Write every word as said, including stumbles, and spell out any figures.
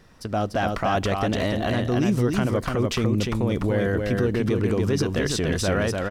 It's about it's that about project, that project and, and, and, and I believe and we're kind of approaching, approaching the point where, where people are going to be able to go visit there soon. Is that right?